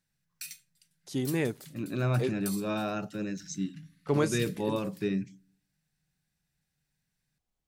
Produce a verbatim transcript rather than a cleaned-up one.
Kinect. En, en la máquina es... yo jugaba harto en eso, sí. ¿Cómo es? De deporte.